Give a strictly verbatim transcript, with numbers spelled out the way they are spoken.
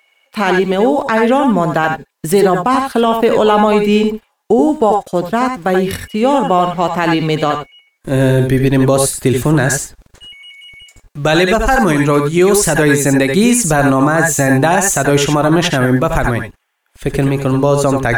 تعلیم او ایران ماندند، زیرا برخلاف علمای دین او با قدرت و اختیار به آنها تعلیم میداد. ببینیم باز تلفن است. بله بفرمایید. رادیو صدای زندگی است، برنامه زنده است، صدای شما را میشنویم. بفرمایید. فکر میکنم باز هم